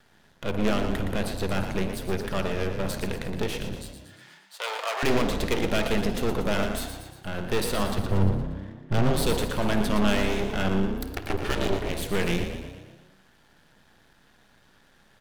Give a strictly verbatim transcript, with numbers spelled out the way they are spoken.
of young competitive athletes with cardiovascular conditions. So I really wanted to get you back in to talk about uh, this article and also to comment on a um, case really